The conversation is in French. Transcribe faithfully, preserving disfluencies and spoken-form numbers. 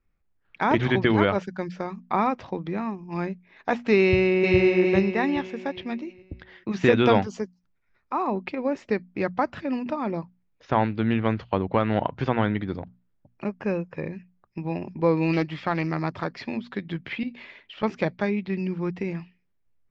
Ah, Et tout trop était bien ouvert. quand c'est comme ça. Ah, trop bien, ouais. Ah, c'était l'année dernière, c'est ça, tu m'as dit? Ou C'était il y a deux septembre ans. de cette... Ah, ok, ouais, c'était il n'y a pas très longtemps alors. C'était en deux mille vingt-trois, donc ouais, non, plus un an et demi que deux ans. Ok, ok. Bon, bon, on a dû faire les mêmes attractions parce que depuis, je pense qu'il n'y a pas eu de nouveautés, hein.